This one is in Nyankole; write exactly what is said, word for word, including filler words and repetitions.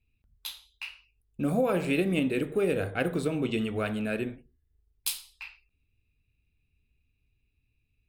Noho wajwire emyenda erikwera arikuza omu bugyenyi bwa nyina rime.